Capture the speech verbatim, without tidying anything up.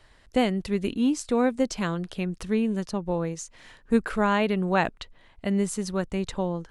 Then through the east door of the town came three little boys, who cried and wept, and this is what they told.